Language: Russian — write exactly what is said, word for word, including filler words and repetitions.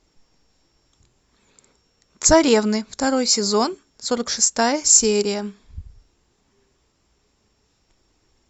царевны второй сезон сорок шестая серия